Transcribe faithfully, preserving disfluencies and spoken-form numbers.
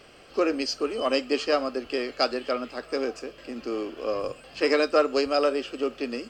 করে মিস করি। অনেক দেশে আমাদেরকে কাজের কারণে থাকতে হয়েছে, কিন্তু সেখানে তো আর বইমেলার এই সুযোগটি নেই।